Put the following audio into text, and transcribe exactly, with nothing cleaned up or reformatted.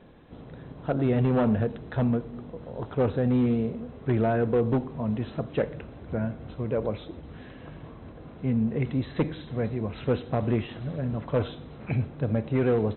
Hardly anyone had come across any reliable book on this subject. Uh, so that was in eighty-six when it was first published, and of course the material was